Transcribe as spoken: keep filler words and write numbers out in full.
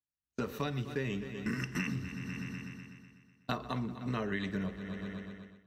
The funny thing, I'm not really gonna